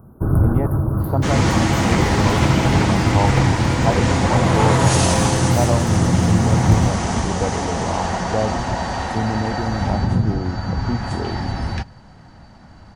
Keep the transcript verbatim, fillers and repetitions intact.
And yet, sometimes having a control, not only in what we but in enabling us to appreciate